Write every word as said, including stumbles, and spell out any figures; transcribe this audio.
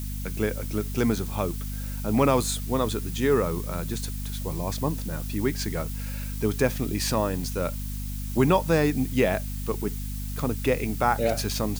a, gl- a gl- glimmers of hope. And when I was when I was at the Giro uh, just just well last month now, a few weeks ago, there was definitely signs that we're not there yet, but we're kind of getting back yeah. to some